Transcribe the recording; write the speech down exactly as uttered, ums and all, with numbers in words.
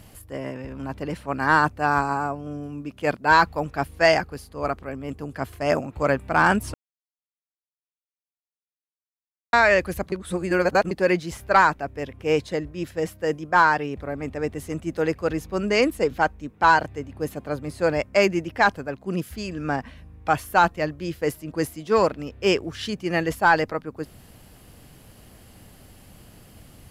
ste una telefonata, un bicchier d'acqua, un caffè, a quest'ora probabilmente un caffè o ancora il pranzo. Questa questo video è registrata perché c'è il Bifest di Bari, probabilmente avete sentito le corrispondenze, infatti parte di questa trasmissione è dedicata ad alcuni film passati al Bifest in questi giorni e usciti nelle sale proprio questo